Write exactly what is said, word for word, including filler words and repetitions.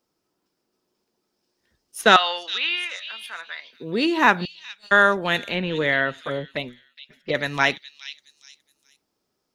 So, we I'm trying to think. We have never went anywhere for Thanksgiving, like